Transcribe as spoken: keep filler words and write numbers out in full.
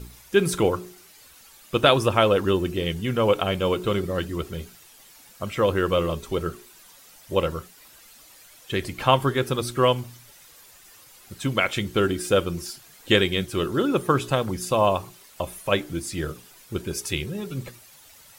Didn't score. But that was the highlight reel of the game. You know it, I know it. Don't even argue with me. I'm sure I'll hear about it on Twitter. Whatever. J T Compher gets in a scrum. The two matching thirty-sevens getting into it. Really the first time we saw a fight this year with this team. They had been